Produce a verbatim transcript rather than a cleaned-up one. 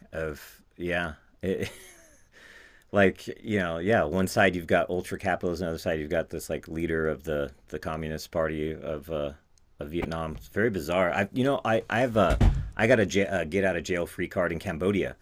of, yeah, it, like, you know, yeah, one side you've got ultra capitalism, the other side you've got this like leader of the, the Communist Party of, uh, of Vietnam. It's very bizarre. I, you know, I, I've, uh, I got a, j- a get out of jail free card in Cambodia.